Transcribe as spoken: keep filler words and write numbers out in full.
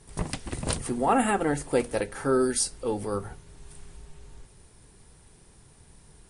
If we want to have an earthquake that occurs over